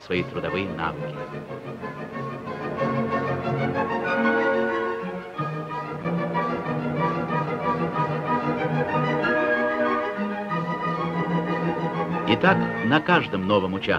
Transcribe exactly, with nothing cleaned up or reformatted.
своей трудовые навыки. Итак, на каждом новом участке